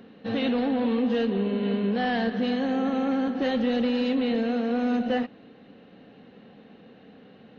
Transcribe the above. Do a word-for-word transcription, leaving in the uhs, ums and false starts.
يدخلهم جنات تجري من تحت